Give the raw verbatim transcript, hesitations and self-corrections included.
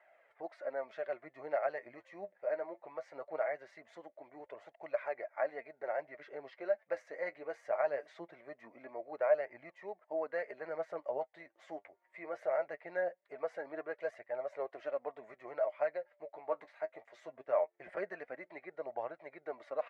فوكس انا مشغل فيديو هنا على اليوتيوب، فانا ممكن مثلا اكون عايز اسيب صوت الكمبيوتر وصوت كل حاجه عاليه جدا عندي مفيش اي مشكله، بس اجي بس على صوت الفيديو اللي موجود على اليوتيوب هو ده اللي انا مثلا اوطي صوته. في مثلا عندك هنا مثلا الميديا بلاي كلاسيك، يعني مثلا لو انت مشغل برده فيديو هنا او حاجه ممكن برده تتحكم في الصوت بتاعه. الفايده اللي فادتني جدا وبهرتني جدا بصراحه